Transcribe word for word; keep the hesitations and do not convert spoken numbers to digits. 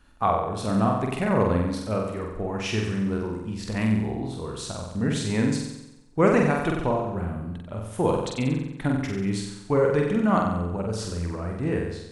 Ours are not the carolings of your poor shivering little East Angles or South Mercians, where they have to plod round afoot in countries where they do not know what a sleigh ride is.